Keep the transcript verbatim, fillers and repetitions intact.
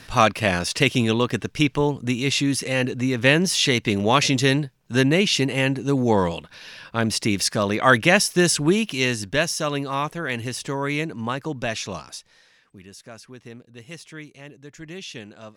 podcast, taking a look at the people, the issues, and the events shaping Washington, the nation, and the world. I'm Steve Scully. Our guest this week is best-selling author and historian Michael Beschloss. We discuss with him the history and the tradition of